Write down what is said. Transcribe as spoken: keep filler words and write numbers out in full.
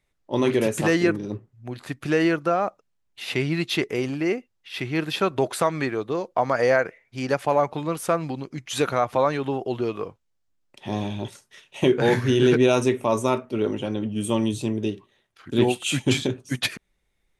Ona göre Multiplayer hesaplayayım dedim. multiplayer'da şehir içi elli, şehir dışında doksan veriyordu ama eğer hile falan kullanırsan bunu üç yüze kadar falan yolu oluyordu. He. O hile birazcık fazla arttırıyormuş. Hani yüz on yüz yirmi değil. Direkt Yok üç yüz. üç yüz.